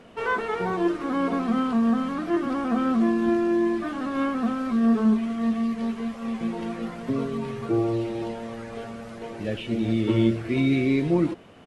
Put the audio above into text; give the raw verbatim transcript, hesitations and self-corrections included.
لا شريك في ملك